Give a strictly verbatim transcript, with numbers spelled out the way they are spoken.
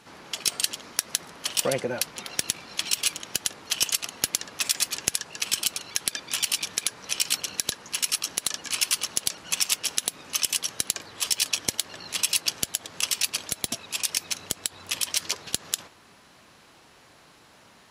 Crank it up.